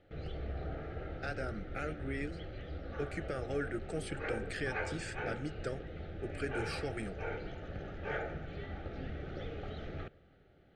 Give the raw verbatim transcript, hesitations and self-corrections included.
Adam Hargreaves occupe un rôle de consultant créatif à mi-temps auprès de Chorion.